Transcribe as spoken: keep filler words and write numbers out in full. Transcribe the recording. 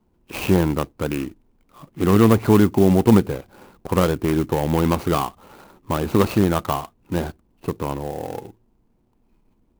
支援だったり、いろいろな協力を求めて来られているとは思いますが、まあ忙しい中、ね、ちょっとあの、